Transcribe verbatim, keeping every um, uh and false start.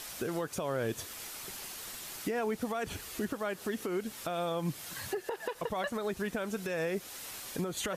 It works all right. Yeah, we provide we provide free food, um, approximately three times a day in those stressful